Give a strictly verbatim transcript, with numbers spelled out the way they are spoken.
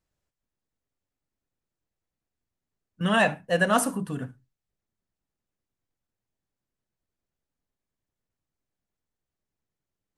Não é? É da nossa cultura.